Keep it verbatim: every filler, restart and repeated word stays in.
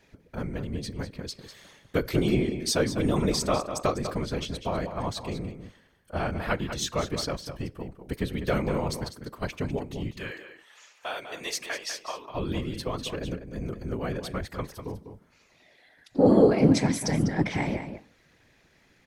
um, many music makers. But can you, so we normally start start these conversations by asking, um, how do you describe yourself to people? Because we don't want to ask this, the question, what do you do? Um, in this case, I'll, I'll leave you to answer it in the, in the, in the way that's most comfortable. Oh, interesting. Okay.